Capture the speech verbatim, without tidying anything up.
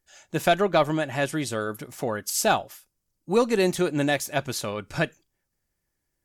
the federal government has reserved for itself. We'll get into it in the next episode, but